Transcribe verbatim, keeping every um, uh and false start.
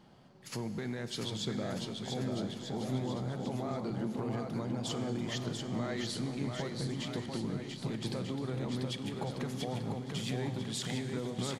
Foi um benéfico à sociedade, como houve uma retomada de um projeto mais nacionalista, mas ninguém pode permitir tortura. A ditadura realmente, de qualquer forma, de direita ou de esquerda, não é